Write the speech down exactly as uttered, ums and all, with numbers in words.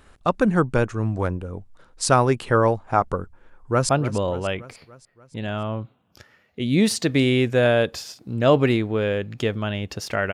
Up in her bedroom window, Sally Carol Happer rest, fungible, rest, like, rest, rest, rest, you know, it used to be that nobody would give money to startups.